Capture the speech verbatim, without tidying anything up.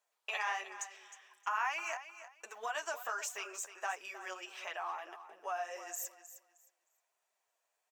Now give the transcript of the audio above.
And I, one of the first things that you really hit on was